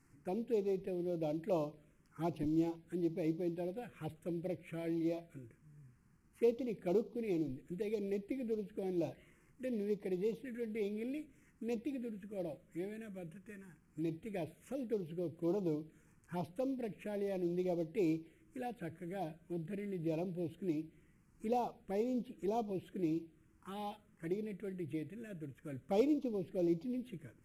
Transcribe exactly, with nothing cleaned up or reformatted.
తంతు ఏదైతే ఉందో దాంట్లో ఆచమ్య అని చెప్పి అయిపోయిన తర్వాత హస్తం ప్రక్షాళ్య అంటే చేతిని కడుక్కుని అని ఉంది. అంతేగాని నెత్తికి తుడుచుకోవాలా అంటే నువ్వు ఇక్కడ చేసినటువంటి ఎంగిల్ని నెత్తికి తుడుచుకోవడం ఏమైనా పద్ధతేనా? నెత్తికి అస్సలు తుడుచుకోకూడదు. హస్తం ప్రక్షాళ్య అని ఉంది కాబట్టి ఇలా చక్కగా ఉద్ధరిని జలం పోసుకుని ఇలా పైనుంచి ఇలా పోసుకుని ఆ కడిగినటువంటి చేతులు ఇలా తుడుచుకోవాలి. పైనుంచి పోసుకోవాలి, ఇటు నుంచి కాదు.